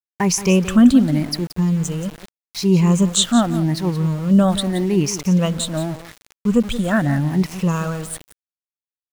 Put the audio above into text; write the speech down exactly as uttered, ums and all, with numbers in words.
I stayed twenty minutes with Pansy. She has a charming little room, not in the least conventional, with a piano and flowers.